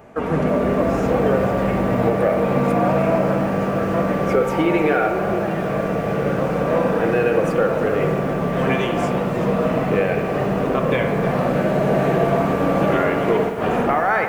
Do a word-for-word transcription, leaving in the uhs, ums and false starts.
So it's heating up, and then it'll start printing. One of these. Yeah. Up there. All right, cool. All right.